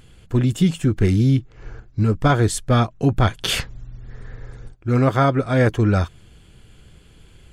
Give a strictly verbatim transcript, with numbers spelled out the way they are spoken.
politiques du pays ne paraissent pas opaques. L'honorable Ayatollah